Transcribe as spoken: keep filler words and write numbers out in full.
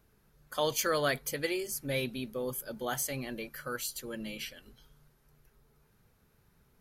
Cultural activities may be both a blessing and a curse to a nation.